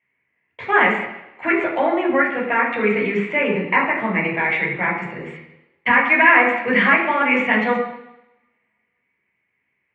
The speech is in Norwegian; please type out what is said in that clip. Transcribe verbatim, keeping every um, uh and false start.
Plus, quits only works with factories that use safe and ethical manufacturing practices. Pack your bags with high-quality essentials